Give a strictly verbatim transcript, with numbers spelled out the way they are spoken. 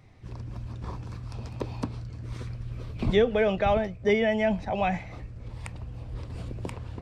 Dưới bị đường câu đi ra nhân xong rồi.